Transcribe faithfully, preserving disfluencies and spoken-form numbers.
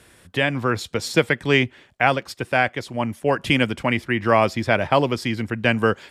Denver specifically, Alex Stathakis won fourteen of the twenty-three draws. He's had a hell of a season for Denver.